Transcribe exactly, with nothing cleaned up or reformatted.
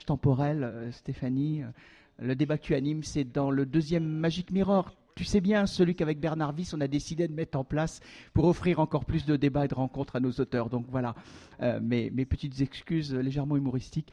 temporel, Stéphanie. Le débat que tu animes, c'est dans le deuxième Magic Mirror. Tu sais bien, celui qu'avec Bernard Wyss, on a décidé de mettre en place pour offrir encore plus de débats et de rencontres à nos auteurs. Donc voilà, euh, mes, mes petites excuses légèrement humoristiques.